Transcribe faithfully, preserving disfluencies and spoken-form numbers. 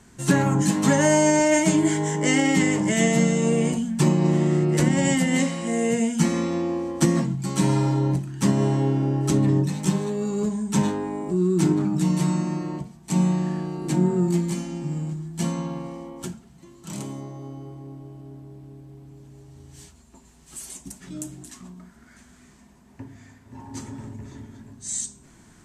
Felt rain, ooh, ooh, ooh.